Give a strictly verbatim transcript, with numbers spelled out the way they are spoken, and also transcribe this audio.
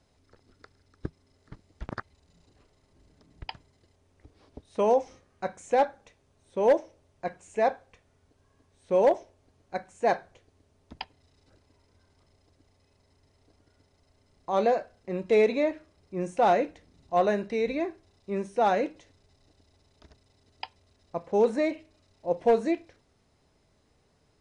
Sof, accept, sof, accept, sof, accept. Alle interior, inside, alle interior, inside. Opposite, opposite,